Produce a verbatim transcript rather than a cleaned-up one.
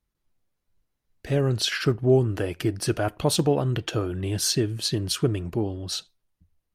Parents should warn their kids about possible undertow near sieves in swimming pools.